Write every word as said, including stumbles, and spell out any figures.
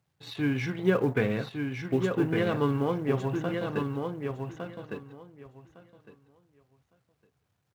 Ce Julia Aubert, ce Julia pour soutenir Aubert, l'amendement numéro cinq cent sept.